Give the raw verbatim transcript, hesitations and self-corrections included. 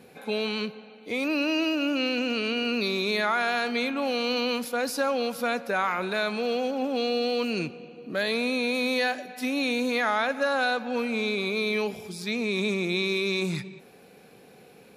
إني عامل فسوف تعلمون من يأتيه عذاب يخزيه